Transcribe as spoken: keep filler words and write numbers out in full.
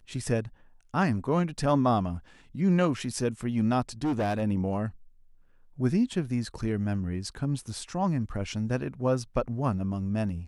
She said, "I am going to tell Mama. You know she said for you not to do that any more." With each of these clear memories comes the strong impression that it was but one among many.